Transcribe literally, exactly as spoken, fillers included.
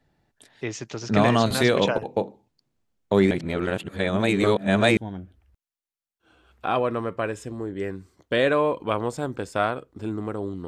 Es entonces que le No, des no, una sí, o, escuchada. o, o, o y ni hablar. Emma y digo, Emma y Woman. Ah, bueno, me parece muy bien. Pero vamos a empezar del número uno.